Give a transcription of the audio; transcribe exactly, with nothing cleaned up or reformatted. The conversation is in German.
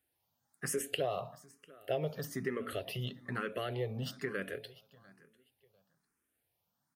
Es ist klar, damit ist die Demokratie in Albanien nicht gerettet.